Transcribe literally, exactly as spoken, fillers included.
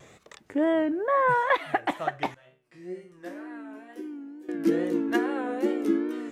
Good night. Yeah, it's called Good Night. Good night. Good night.